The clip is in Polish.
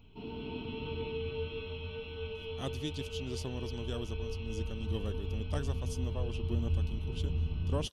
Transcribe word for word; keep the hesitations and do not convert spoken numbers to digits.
A dwie dziewczyny ze sobą rozmawiały za pomocą języka migowego i to mnie tak zafascynowało, że byłem na takim kursie. Troszkę